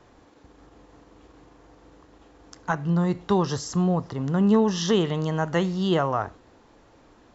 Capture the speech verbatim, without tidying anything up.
одно и тоже смотрим ну неужели не надоело